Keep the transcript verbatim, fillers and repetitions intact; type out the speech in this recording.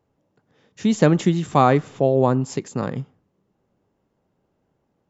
three seven three five four one six nine